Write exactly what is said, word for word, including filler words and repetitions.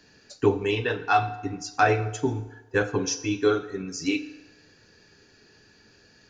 Domänenamt ins Eigentum der vom Spiegel in Sieg